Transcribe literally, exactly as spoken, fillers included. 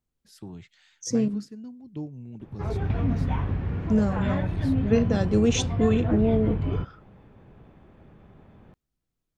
pessoas. Sim. Mas você não mudou o mundo pela sua cabeça. Não, não. Verdade. O, o,